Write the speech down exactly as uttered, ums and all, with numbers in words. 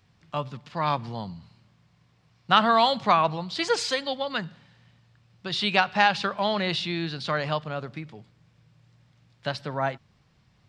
of the problem. Not her own problem. She's a single woman. But she got past her own issues and started helping other people. That's the right